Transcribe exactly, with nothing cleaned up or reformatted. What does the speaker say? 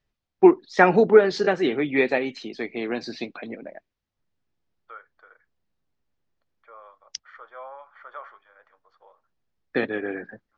不相互不认识，但是也会约在一起，所以可以认识新朋友那样。对对，这社交社交属性还挺不错的。对对对对对。